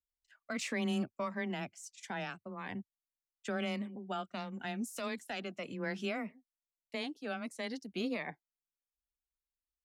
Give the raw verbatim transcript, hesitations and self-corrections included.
or training for her next triathlon. Jordan, welcome. I am so excited that you are here. Thank you. I'm excited to be here.